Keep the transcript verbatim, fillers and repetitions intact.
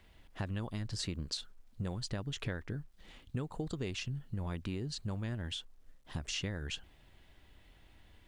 have no antecedents, no established character, no cultivation, no ideas, no manners, have shares.